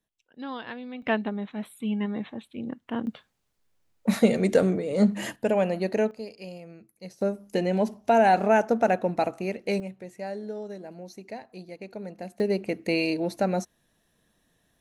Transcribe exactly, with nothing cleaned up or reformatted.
No, a mí me encanta, me fascina, me fascina tanto. Y a mí también. Pero bueno, yo creo que em, esto tenemos para rato para compartir, en especial lo de la música. Y ya que comentaste de que te gusta más